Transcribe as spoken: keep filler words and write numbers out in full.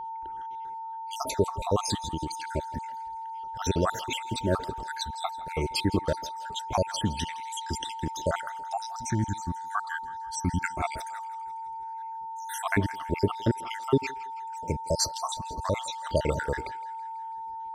Finding the right benefit and best possible price by that rate.